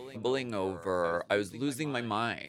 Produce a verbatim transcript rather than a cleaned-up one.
Bubbling over. I was losing my mind.